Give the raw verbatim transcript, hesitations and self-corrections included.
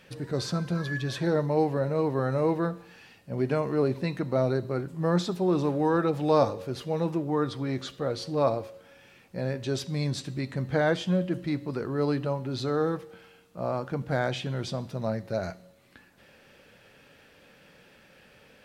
Because sometimes we just hear them over and over and over, and we don't really think about it. But merciful is a word of love. It's one of the words we express love. And it just means to be compassionate to people that really don't deserve uh, compassion or something like that.